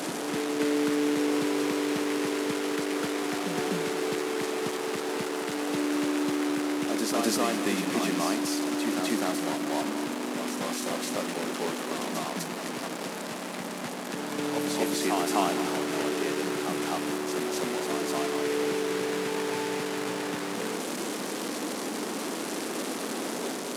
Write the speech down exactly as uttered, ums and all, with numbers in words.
I designed the Pigeon Lights in two thousand one. I started studying what it was about. Obviously, at the time, I had no idea that it would come up and somewhat on time.